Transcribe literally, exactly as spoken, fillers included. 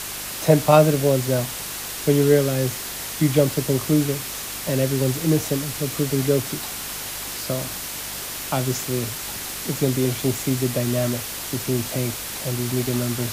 ten positive ones now, when you realize you jump to conclusions and everyone's innocent until proven guilty. So obviously it's going to be interesting to see the dynamic between Tank and these media members.